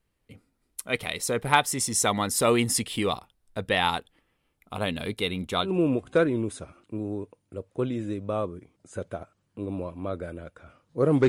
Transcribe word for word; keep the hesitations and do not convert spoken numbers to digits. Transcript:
Okay, so perhaps this is someone so insecure about, I don't know, getting judged.